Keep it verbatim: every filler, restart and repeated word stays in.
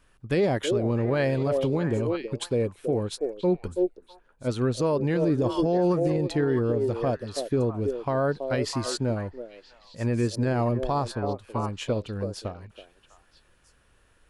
They actually went away and left a window, which they had forced, open. As a result, nearly the whole of the interior of the hut is filled with hard, icy snow, and it is now impossible to find shelter inside.